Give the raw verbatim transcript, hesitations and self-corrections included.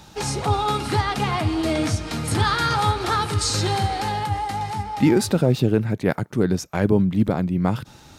Die Österreicherin hat ihr aktuelles Album Liebe an die Macht